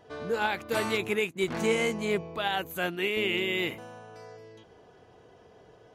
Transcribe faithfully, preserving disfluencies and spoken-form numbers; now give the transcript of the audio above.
Ну а кто не крикнет тени, пацаны?